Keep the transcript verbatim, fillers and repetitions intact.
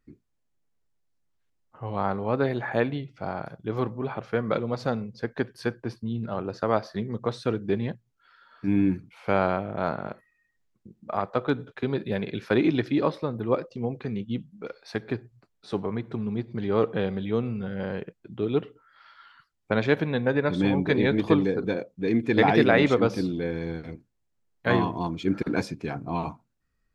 هو على الوضع الحالي فليفربول حرفيا بقاله مثلا سكة ست سنين أو ولا سبع سنين مكسر الدنيا. امم. فأعتقد قيمة يعني الفريق اللي فيه أصلا دلوقتي ممكن يجيب سكة سبعمائة ثمانمائة مليار آه، مليون آه، دولار. فأنا شايف إن النادي نفسه تمام. ده ممكن قيمة يدخل ال... في ده ده قيمة قيمة اللعيبة اللعيبة مش قيمة بس. ال... أيوه. اه اه مش قيمة الاسيت يعني اه